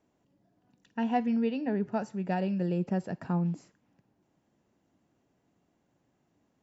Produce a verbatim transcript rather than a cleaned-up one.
I have been reading the reports regarding the latest accounts